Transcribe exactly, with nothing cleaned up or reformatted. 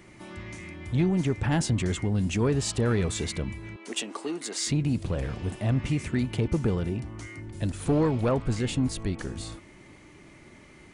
You and your passengers will enjoy the stereo system, which includes a C D player with M P three capability and four well-positioned speakers.